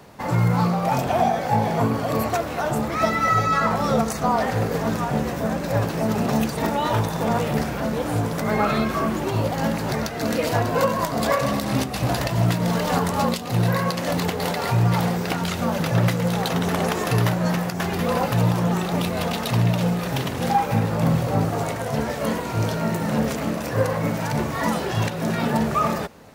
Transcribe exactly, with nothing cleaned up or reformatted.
Olisi pitänyt enää olla